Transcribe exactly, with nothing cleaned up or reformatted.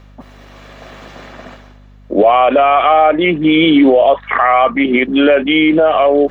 وعلى آله وأصحابه الذين أوفوا